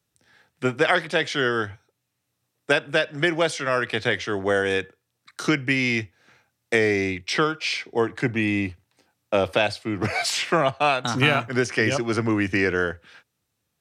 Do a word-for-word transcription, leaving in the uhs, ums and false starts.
the the architecture, that that Midwestern architecture where it could be a church or it could be a fast food restaurant. Uh-huh. Yeah. In this case, yep. it was a movie theater.